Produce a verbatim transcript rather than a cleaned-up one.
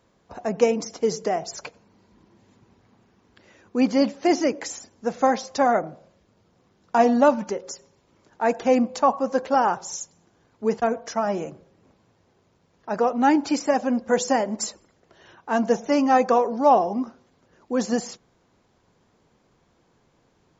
against his desk. We did physics the first term. I loved it. I came top of the class without trying. I got ninety-seven percent, and the thing I got wrong was the